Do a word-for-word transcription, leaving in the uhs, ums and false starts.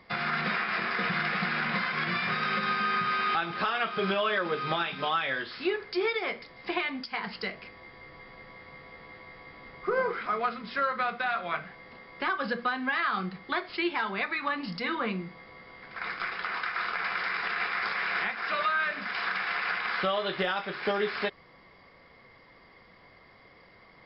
I'm kind of familiar with Mike Myers. You did it! Fantastic. Whew, I wasn't sure about that one. That was a fun round. Let's see how everyone's doing. Excellent! So the gap is thirty-six.